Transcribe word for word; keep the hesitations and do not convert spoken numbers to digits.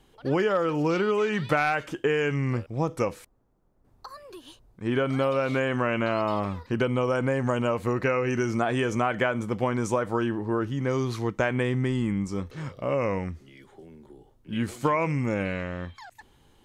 We are literally back in... What the f... He doesn't know that name right now. He doesn't know that name right now, Fuko. He does not. He has not gotten to the point in his life where he where he knows what that name means. Oh, you from there?